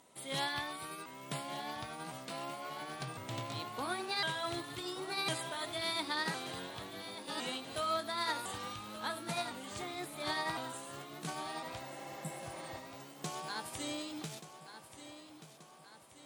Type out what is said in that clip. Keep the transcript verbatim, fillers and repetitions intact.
y ponga un fin a esta guerra y en todas as negligencias. Assim